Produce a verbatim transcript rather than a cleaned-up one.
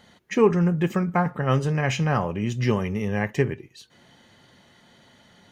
Children of different backgrounds and nationalities join in activities.